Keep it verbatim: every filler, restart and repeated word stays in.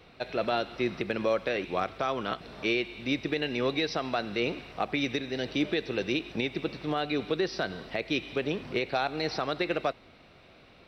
ලබා තිබෙන බවට වාර්තා වුණා. ඒ දී තිබෙන නියෝගය සම්බන්ධයෙන් අපි ඉදිරි දින කිහිපය තුළදී නීතිපතිතුමාගේ උපදෙස් අනුව හැකි ඉක්මනින් ඒ කාරණේ සමතයකටපත්